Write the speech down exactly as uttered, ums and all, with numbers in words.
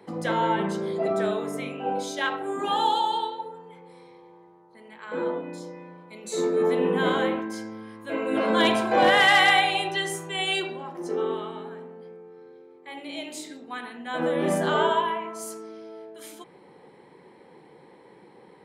dodge the dozing chaperone. Then out into the night, the moonlight waned as they walked on, and into one another's eyes